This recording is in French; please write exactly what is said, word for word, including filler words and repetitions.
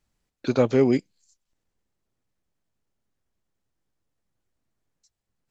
Tout à fait, oui.